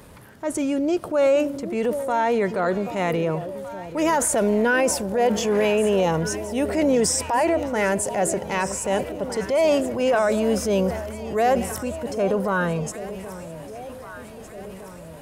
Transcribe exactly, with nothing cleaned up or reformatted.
as a unique way to beautify your garden patio. We have some nice red geraniums. You can use spider plants as an accent, but today we are using red sweet potato vines.